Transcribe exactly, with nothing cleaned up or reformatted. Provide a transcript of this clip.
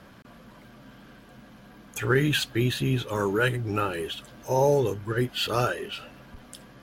Three species are recognized, all of great size.